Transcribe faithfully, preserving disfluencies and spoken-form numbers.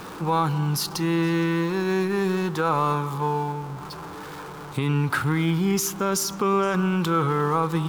once did of old. Increase the splendor of